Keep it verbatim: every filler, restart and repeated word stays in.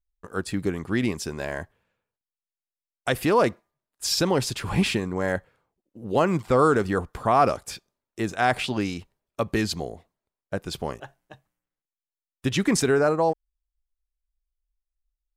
or two good ingredients in there. I feel like similar situation where one third of your product is actually abysmal at this point. Did you consider that at all?